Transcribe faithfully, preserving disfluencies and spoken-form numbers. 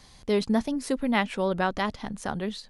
There's nothing supernatural about that, Hans Saunders.